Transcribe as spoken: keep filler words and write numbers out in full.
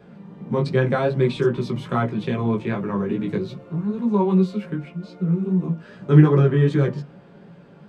Once again, guys, make sure to subscribe to the channel if you haven't already, because we're a little low on the subscriptions. We're a little low. Let me know what other videos you like to